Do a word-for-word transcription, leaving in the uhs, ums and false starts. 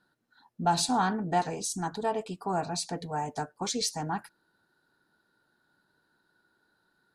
Basoan, berriz, naturarekiko errespetua eta ekosistemak